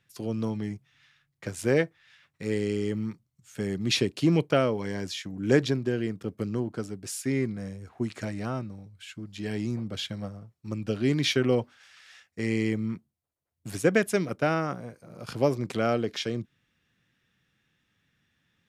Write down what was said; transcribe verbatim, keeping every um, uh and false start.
אסטרונומי כזה, ומי שהקים אותה, הוא היה איזשהו לג'נדרי אנטרפנור כזה בסין, הוי קאיין, או שו ג'יאין בשם המנדריני שלו, וזה בעצם, אתה, החברה הזאת נקלעה לקשיים,